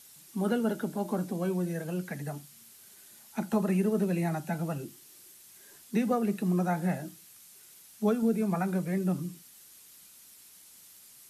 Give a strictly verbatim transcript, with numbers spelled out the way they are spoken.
முதல்வருக்கு போக்குவரத்து ஓய்வூதியர்கள் கடிதம். அக்டோபர் இருபது வெளியான தகவல். தீபாவளிக்கு முன்னதாக ஓய்வூதியம் வழங்க வேண்டும்